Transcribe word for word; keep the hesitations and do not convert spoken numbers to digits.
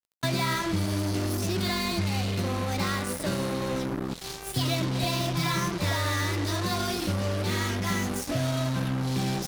Siempre cantando voy una canción.